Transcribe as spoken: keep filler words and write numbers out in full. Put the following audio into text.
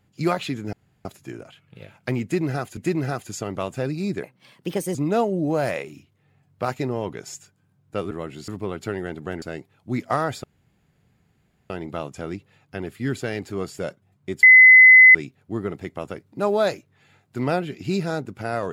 You actually didn't have to do that. Yeah. And you didn't have to didn't have to sign Balotelli either. Because there's no way back in August that Rodgers, Liverpool are turning around to Brendan saying, we are signing Balotelli, and if you're saying to us that it's we're going to pick Balotelli. No way. The manager, he had the power